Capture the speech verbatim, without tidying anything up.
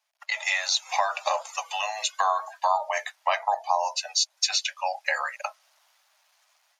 It is part of the Bloomsburg-Berwick Micropolitan Statistical Area.